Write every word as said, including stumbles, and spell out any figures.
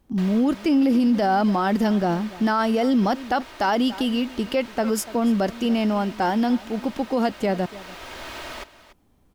ಮೂರ್ ತಿಂಗ್ಳ ಹಿಂದ ಮಾಡ್ದಂಗ ನಾ ಎಲ್ ಮತ್ ತಪ್ ತಾರೀಕಿಗಿ ಟಿಕೆಟ್ ತಗಸ್ಕೊಂಡ್ ಬರ್ತೀನೇನೋ ಅಂತ ನಂಗ್ ಪುಕು ಪುಕು ಹತ್ಯದ.